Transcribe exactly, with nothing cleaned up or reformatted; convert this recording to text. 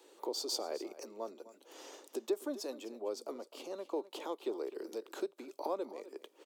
Society in London. The difference engine was a mechanical calculator that could be automated,